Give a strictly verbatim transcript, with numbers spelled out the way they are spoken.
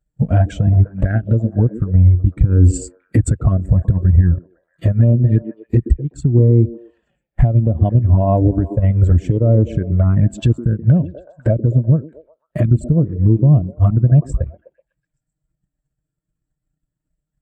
well, actually, that doesn't work for me because it's a conflict over here. And then it, it takes away having to hum and haw over things, or should I or shouldn't I. It's just that, no, that doesn't work. End of story. Move on. On to the next thing.